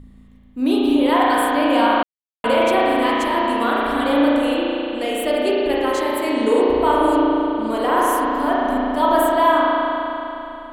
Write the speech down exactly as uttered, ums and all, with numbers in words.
मी घेणार असलेल्या भाड्याच्या घराच्या दिवाणखाण्यामधील नैसर्गिक प्रकाशाचे लोट पाहून मला सुखद धक्का बसला.